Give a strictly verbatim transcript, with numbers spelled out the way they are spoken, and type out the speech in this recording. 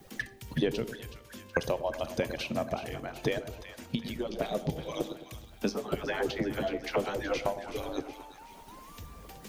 ugye csak most vannak teljesen a pálya mentén. Így igazából ez az elcsészített családias hangulat.